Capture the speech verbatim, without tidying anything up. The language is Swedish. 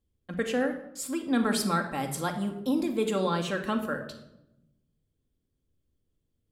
Temperature, Sleep Number smart beds let you individualize your comfort.